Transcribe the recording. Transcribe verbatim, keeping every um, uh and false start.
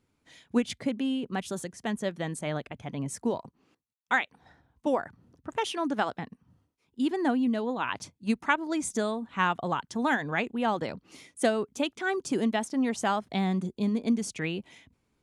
which could be much less expensive than, say, like attending a school. All right. Four, professional development. Even though you know a lot, you probably still have a lot to learn, right? We all do. So take time to invest in yourself and in the industry